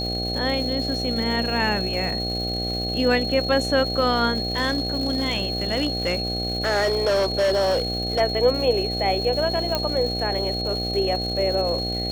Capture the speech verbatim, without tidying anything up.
Ay, no, eso sí me da rabia. Igual que pasó con Anne con una E, ¿te la viste? Ah, no, pero la tengo en mi lista y yo creo que la iba a comenzar en estos días, pero